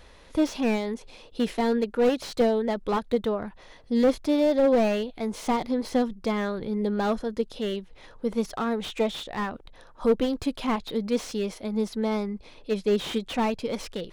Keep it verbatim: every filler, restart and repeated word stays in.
With his hands he found the great stone that blocked the door, lifted it away, and sat himself down in the mouth of the cave with his arms stretched out, hoping to catch Odysseus and his men if they should try to escape.